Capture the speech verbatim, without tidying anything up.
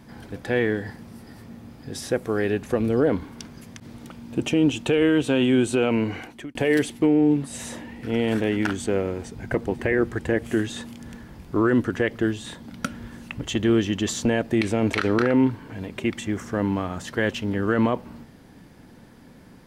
the tire is separated from the rim. To change the tires, I use um, two tire spoons, and I use uh, a couple tire protectors, rim protectors. What you do is you just snap these onto the rim, and it keeps you from uh, scratching your rim up.